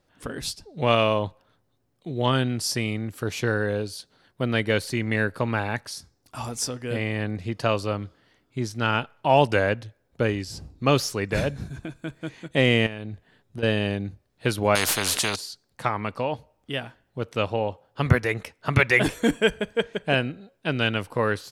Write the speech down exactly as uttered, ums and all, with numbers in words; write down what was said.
first? Well, one scene for sure is when they go see Miracle Max. Oh, that's so good. And he tells them he's not all dead, but he's mostly dead. And then his wife is just comical. Yeah. With the whole Humperdinck, Humperdinck. and and then, of course,